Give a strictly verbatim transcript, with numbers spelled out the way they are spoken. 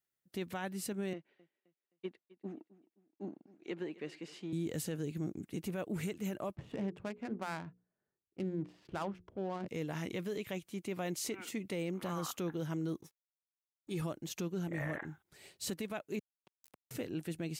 det er bare ligesom et, et u, u, jeg ved ikke, hvad jeg skal sige. Altså, jeg ved ikke, det, det var uheldigt. Han op, jeg tror ikke, han var en slagsbror, eller han, jeg ved ikke rigtigt, det var en sindssyg dame, der havde stukket ham ned i hånden, stukket ham ja. i hånden. Så det var et tilfælde, hvis man kan